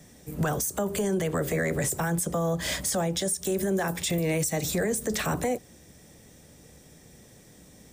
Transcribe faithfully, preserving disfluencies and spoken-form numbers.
well-spoken. They were very responsible. So I just gave them the opportunity. I said, here is the topic.